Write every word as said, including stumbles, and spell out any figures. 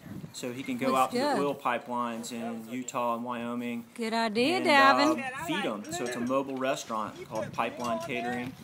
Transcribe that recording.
So he can go That's out to good. the oil pipelines in Utah and Wyoming. Good idea, and, Davin. Uh, feed them. So it's a mobile restaurant called Pipeline Catering.